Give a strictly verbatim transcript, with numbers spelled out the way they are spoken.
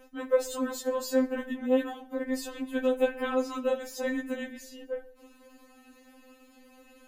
Le persone sono sempre di meno perché sono inchiodate a casa dalle serie televisive.